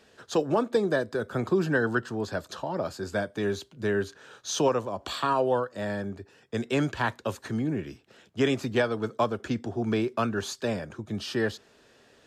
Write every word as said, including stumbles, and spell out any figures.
So one thing that the conclusionary rituals have taught us is that there's there's sort of a power and an impact of community, getting together with other people who may understand, who can share